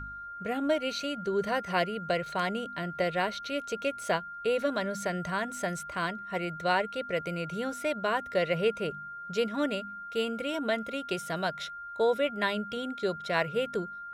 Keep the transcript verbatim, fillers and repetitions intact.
ब्रह्मऋषि दूधाधारी बर्फानी अंतर्राष्ट्रीय चिकित्सा एवं अनुसंधान संस्थान हरिद्वार के प्रतिनिधियों से बात कर रहे थे, जिन्होंने केंद्रीय मंत्री के समक्ष कोविड नाइनटीन के उपचार हेतु